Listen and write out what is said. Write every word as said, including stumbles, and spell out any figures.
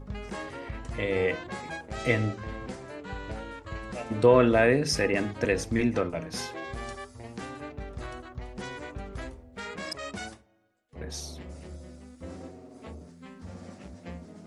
Eh, en dólares serían tres mil dólares. Pues,